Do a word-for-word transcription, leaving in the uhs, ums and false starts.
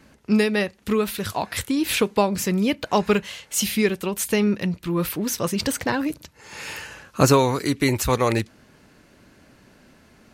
nicht mehr beruflich aktiv, schon pensioniert, aber Sie führen trotzdem einen Beruf aus. Was ist das genau heute? Also ich bin zwar noch nicht